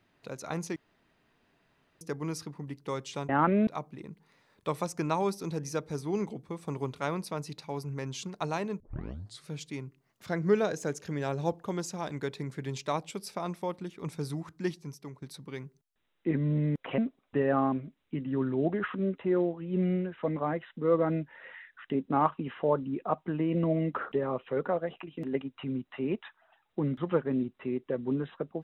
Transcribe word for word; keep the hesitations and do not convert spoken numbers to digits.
als einziges der Bundesrepublik Deutschland ablehnen. Doch was genau ist unter dieser Personengruppe von rund dreiundzwanzigtausend Menschen allein in zu verstehen? Frank Müller ist als Kriminalhauptkommissar in Göttingen für den Staatsschutz verantwortlich und versucht, Licht ins Dunkel zu bringen. Im Kern der ideologischen Theorien von Reichsbürgern steht nach wie vor die Ablehnung der völkerrechtlichen Legitimität und Souveränität der Bundesrepublik.